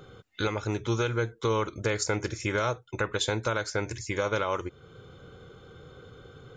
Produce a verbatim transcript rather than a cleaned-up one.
La magnitud del vector de excentricidad representa la excentricidad de la órbita.